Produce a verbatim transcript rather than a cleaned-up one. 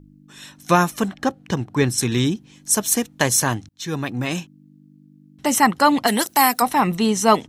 và phân cấp thẩm quyền xử lý, sắp xếp tài sản chưa mạnh mẽ. Tài sản công ở nước ta có phạm vi rộng